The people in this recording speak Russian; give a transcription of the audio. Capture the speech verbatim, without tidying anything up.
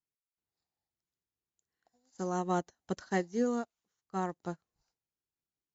салават подходила в carpe